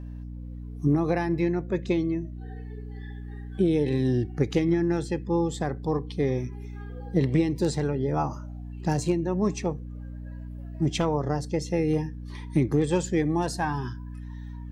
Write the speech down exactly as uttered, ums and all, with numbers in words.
uno grande y uno pequeño, y el pequeño no se pudo usar porque el viento se lo llevaba. Está haciendo mucho, mucha borrasca ese día. Incluso subimos a